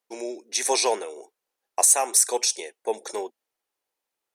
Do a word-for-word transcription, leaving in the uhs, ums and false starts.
mu dziwożonę, a sam skocznie pomknął